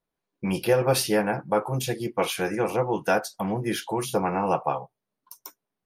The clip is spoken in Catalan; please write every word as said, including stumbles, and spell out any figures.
Miquel Baciena va aconseguir persuadir els revoltats amb un discurs demanant la pau.